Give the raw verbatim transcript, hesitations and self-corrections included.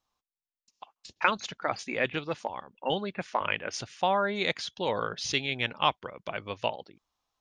Fox pounced across the edge of the farm, only to find a safari explorer singing an opera by Vivaldi.